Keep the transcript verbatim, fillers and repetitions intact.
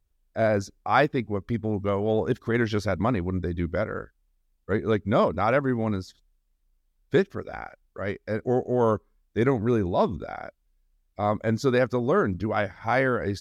as I think what people go, well, if creators just had money, wouldn't they do better? Right? Like, no, not everyone is fit for that, right? Or, or they don't really love that. Um, and so they have to learn, do I hire a